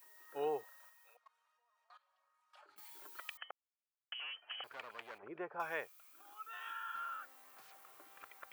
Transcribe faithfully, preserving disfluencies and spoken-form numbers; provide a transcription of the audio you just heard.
ओह, का रवैया नहीं देखा है।